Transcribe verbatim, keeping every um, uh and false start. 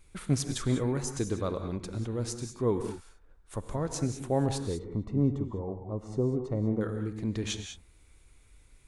Difference between arrested development and arrested growth, for parts in the former state continue to grow while still retaining their early condition.